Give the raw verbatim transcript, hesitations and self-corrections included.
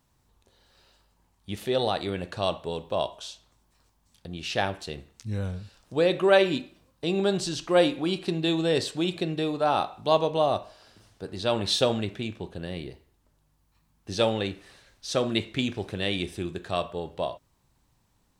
you feel like you're in a cardboard box and you're shouting. Yeah. We're great. Ingmans is great. We can do this. We can do that. Blah, blah, blah. But there's only so many people can hear you. There's only so many people can hear you through the cardboard box.